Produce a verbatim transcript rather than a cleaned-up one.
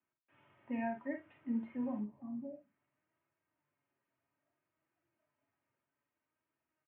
They are grouped in two ensembles.